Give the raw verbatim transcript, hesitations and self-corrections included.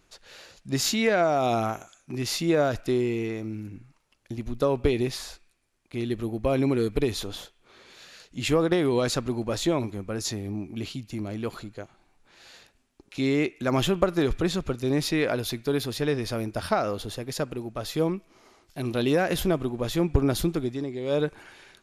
Decía, decía este, el diputado Pérez que le preocupaba el número de presos. Y yo agrego a esa preocupación, que me parece legítima y lógica, que la mayor parte de los presos pertenece a los sectores sociales desaventajados. O sea que esa preocupación en realidad es una preocupación por un asunto que tiene que ver